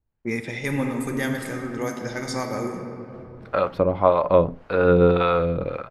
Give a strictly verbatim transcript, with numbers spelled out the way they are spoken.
ويفهمه انه المفروض يعمل كذا دلوقتي، ده حاجة صعبة قوي. آه، بصراحة اه آه،